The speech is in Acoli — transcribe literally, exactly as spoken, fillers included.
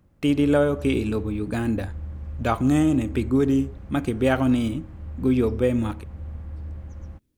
Tidi loyo ki i lobo Uganda dok ngene pi godi ma kibyeko ni guyubbe mwaki.